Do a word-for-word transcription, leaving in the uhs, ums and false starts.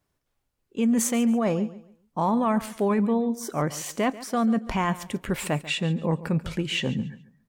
In the same way, all our foibles are steps on the path to perfection or completion.